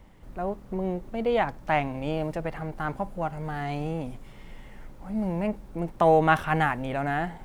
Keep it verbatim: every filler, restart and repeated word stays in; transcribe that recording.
แล้วมึงไม่ได้อยากแต่งนี่มึงจะไปทำตามครอบครัวทำไมโอ้ยมึงแม่งมึงโตมาขนาดนี้แล้วนะ